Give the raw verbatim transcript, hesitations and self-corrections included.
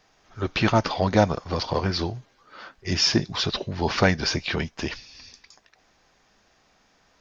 Le pirate regarde votre réseau et sait où se trouvent vos failles de sécurité.